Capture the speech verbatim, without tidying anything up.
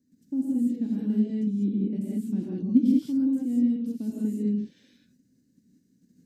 sind für alle, die im ersten Fall nicht kommerziell nutzbar sind.